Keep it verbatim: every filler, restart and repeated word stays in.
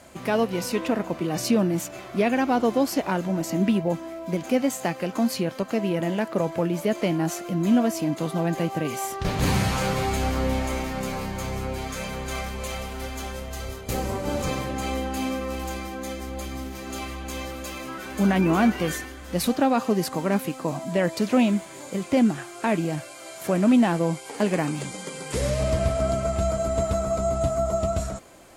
Ha publicado dieciocho recopilaciones y ha grabado doce álbumes en vivo, del que destaca el concierto que diera en la Acrópolis de Atenas en mil novecientos noventa y tres. Un año antes de su trabajo discográfico Dare to Dream, el tema Aria fue nominado al Grammy.